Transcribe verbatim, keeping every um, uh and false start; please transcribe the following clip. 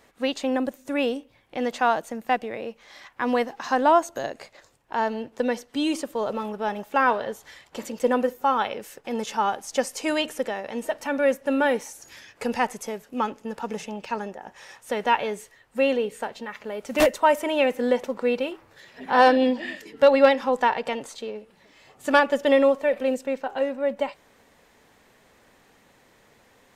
reaching number three in the charts in February. And with her last book, um, The Most Beautiful Among the Burning Flowers, getting to number five in the charts just two weeks ago. And September is the most competitive month in the publishing calendar. So that is really such an accolade. To do it twice in a year is a little greedy, um, but we won't hold that against you. Samantha's been an author at Bloomsbury for over a decade.